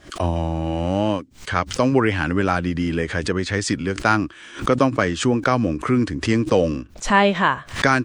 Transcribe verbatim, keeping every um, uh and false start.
อ๋อครับต้องบริหารเวลาดีๆเลยใครจะไปใช้สิทธิ์เลือกตั้งก็ต้องไปช่วงเก้าโมงครึ่งถึงเที่ยงตรงใช่ค่ะการ